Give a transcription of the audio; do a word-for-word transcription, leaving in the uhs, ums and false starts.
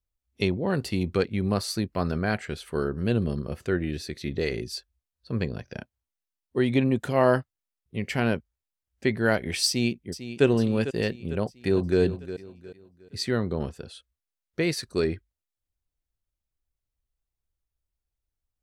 a warranty, but you must sleep on the mattress for a minimum of thirty to sixty days, something like that. Or you get a new car, you're trying to figure out your seat, you're fiddling with it, and you don't feel good. You see where I'm going with this? Basically,